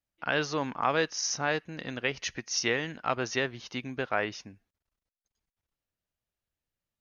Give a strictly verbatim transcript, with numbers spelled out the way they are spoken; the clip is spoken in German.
Also um Arbeitszeiten in recht speziellen, aber sehr wichtigen Bereichen.